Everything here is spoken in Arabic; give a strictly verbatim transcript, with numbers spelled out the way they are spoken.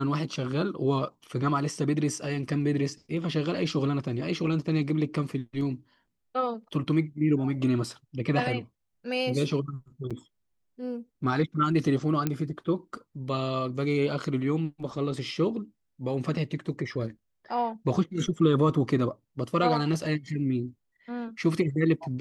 واحد شغال هو في جامعه لسه بيدرس ايا كان بيدرس ايه، فشغال اي شغلانه تانية، اي شغلانه تانية تجيب لك كام في اليوم؟ اه. تلتمية جنيه اربعمية جنيه مثلا، ده كده تمام. حلو. ده ماشي. شغلانه كويسه. مم. معلش انا عندي تليفون وعندي فيه تيك توك، ب- باجي اخر اليوم بخلص الشغل، بقوم فاتح التيك توك شويه، اه. بخش اشوف لايفات وكده بقى، بتفرج على اه. ناس ايا كان مين. مم. شفت الهدايا اللي